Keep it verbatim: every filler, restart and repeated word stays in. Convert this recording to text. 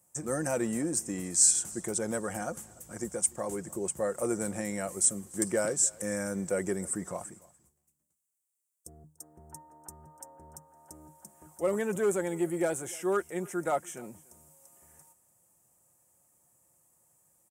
Learn how to use these because I never have. I think that's probably the coolest part, other than hanging out with some good guys and uh, getting free coffee. What I'm going to do is I'm going to give you guys a short introduction